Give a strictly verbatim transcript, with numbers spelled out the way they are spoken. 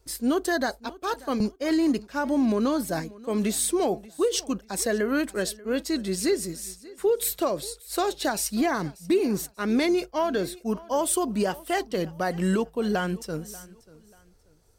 It's noted that apart from inhaling the carbon monoxide from the smoke, which could accelerate respiratory diseases, foodstuffs such as yam, beans, and many others would also be affected by the local lanterns.